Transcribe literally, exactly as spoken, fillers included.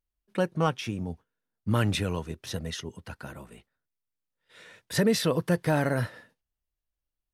let mladšímu, manželovi Přemyslu Otakarovi. Přemysl Otakar